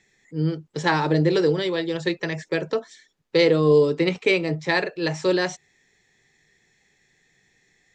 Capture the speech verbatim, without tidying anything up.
mm, o sea, aprenderlo de uno, igual yo no soy tan experto, pero tienes que enganchar las olas